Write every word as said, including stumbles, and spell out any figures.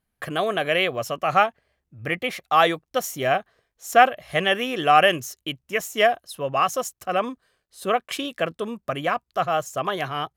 लख्नौनगरे वसतः British आयुक्तस्य sir Henry Lawrence इत्यस्य स्ववासस्थलं सुरक्षीकर्तुं पर्याप्तः समयः आसीत्।